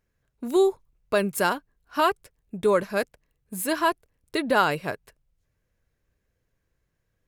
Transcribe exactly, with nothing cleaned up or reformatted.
وُہ پنٛژاہ ہتھ ڈۄڈ ہتھ زٕ ہتھ تہٕ ڈاے ہتھ۔